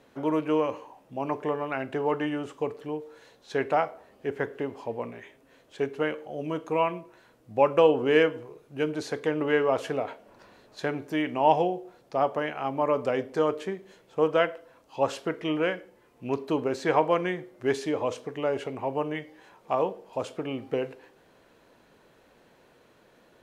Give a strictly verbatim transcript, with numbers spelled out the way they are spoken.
ଆଗରୁ ଯେଉଁ monoclonal antibody use କରୁଥିଲୁ ସେଇଟା ଇଫେକ୍ଟିଭ୍ ହେବ ନାହିଁ। ସେଥିପାଇଁ ଓମିକ୍ରନ୍ ବଡ଼ ୱେଭ୍ ଯେମିତି ସେକେଣ୍ଡ ୱେଭ୍ ଆସିଲା ସେମିତି ନ ହେଉ ତା ପାଇଁ ଆମର ଦାୟିତ୍ୱ ଅଛି ସୋ ଦ୍ୟାଟ୍ ହସ୍ପିଟାଲରେ ମୃତ୍ୟୁ ବେଶୀ ହେବନି, ବେଶୀ ହସ୍ପିଟାଲାଇଜେସନ୍ ହେବନି ଆଉ ହସ୍ପିଟାଲ ବେଡ୍